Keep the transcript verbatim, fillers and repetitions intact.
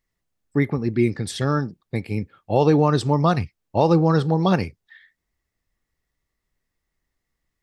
frequently being concerned, thinking all they want is more money. All they want is more money.